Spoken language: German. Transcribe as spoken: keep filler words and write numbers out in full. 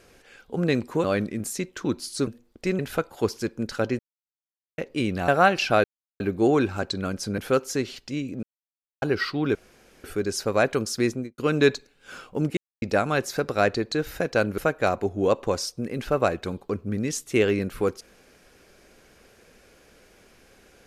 um den Kurs neuen Instituts zu den verkrusteten Traditionen der E N A. General Charles de Gaulle hatte neunzehnhundertvierzig die Nationale Schule für das Verwaltungswesen gegründet, um gegen die damals verbreitete Vetternvergabe hoher Posten in Verwaltung und Ministerien vorzugehen.